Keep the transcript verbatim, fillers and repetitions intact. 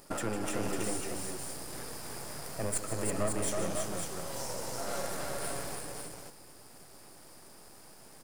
tuning changes, and it's going to be enormous.